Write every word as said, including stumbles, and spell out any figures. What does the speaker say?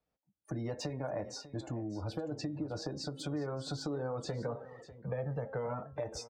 Fordi jeg tænker, at hvis du har svært ved at tilgive dig selv, så, så, vil jeg jo, så sidder jeg jo og tænker, hvad er det, der gør, at